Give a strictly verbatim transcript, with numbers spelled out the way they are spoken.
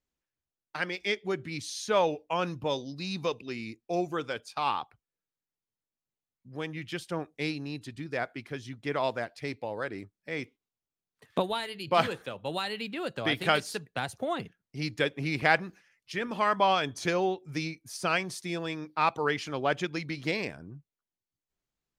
I mean, it would be so unbelievably over the top when you just don't a need to do that because you get all that tape already. Hey, but why did he but, do it though? But why did he do it though? Because I think it's the best point. He did. He hadn't. Jim Harbaugh, until the sign stealing operation allegedly began,